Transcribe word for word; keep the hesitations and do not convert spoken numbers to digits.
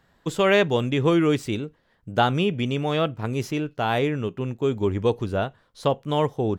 ওচৰে বন্দী হৈ ৰৈছিল দামী বিনিময়ত ভাঙিছিল তাইৰ নতুনকৈ গঢ়িব খোজা স্বপ্নৰ সৌধ